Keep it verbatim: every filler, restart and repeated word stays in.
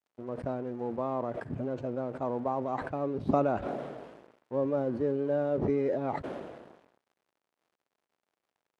المكان المبارك نتذاكر بعض أحكام الصلاة، وما زلنا في أحكام